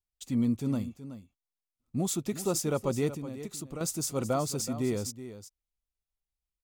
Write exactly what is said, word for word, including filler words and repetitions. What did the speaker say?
mintinai. Mūsų tikslas yra padėti ne tik suprasti svarbiausias idėjas,